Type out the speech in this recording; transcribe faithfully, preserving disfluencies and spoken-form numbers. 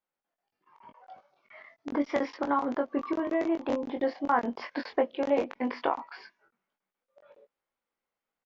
This is one of the peculiarly dangerous months to speculate in stocks.